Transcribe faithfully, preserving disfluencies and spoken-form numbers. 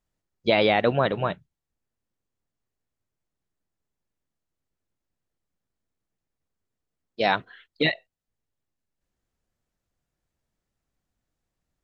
Dạ dạ đúng rồi đúng rồi. Dạ. Dạ.